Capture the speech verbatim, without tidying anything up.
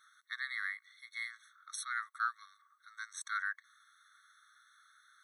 At any rate, he gave a sort of gurgle and then stuttered.